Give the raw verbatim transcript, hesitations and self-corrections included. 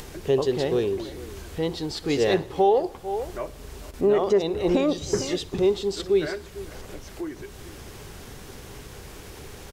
Pinch okay. and squeeze. Pinch and squeeze. Yeah. And pull? No. No, just and, and pinch. You just, just pinch and squeeze. Just pinch and squeeze it.